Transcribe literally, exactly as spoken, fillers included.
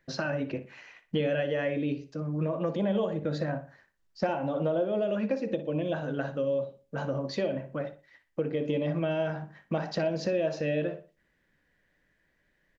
¿sabes? Y que llegar allá y listo. No, no tiene lógica, o sea, o sea, no, no le veo la lógica si te ponen las, las dos, las dos opciones, pues, porque tienes más, más chance de hacer